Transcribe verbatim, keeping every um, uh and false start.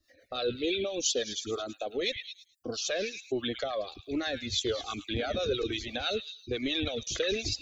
El mil nou-cents noranta-vuit, Rossend publicava una edició ampliada de l'original de mil nou-cents